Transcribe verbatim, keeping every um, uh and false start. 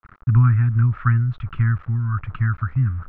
The boy had no friends to care for or to care for him.